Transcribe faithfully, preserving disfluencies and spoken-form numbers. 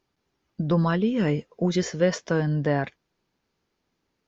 Dum aliaj uzis vestojn der.